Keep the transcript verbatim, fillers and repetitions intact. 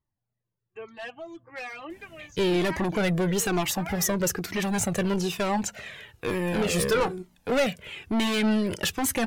Et là, pour le coup, avec Bobby, ça marche cent pour cent parce que toutes les journées sont tellement différentes. Euh, mais justement. Euh, ouais. Mais euh, je pense qu'à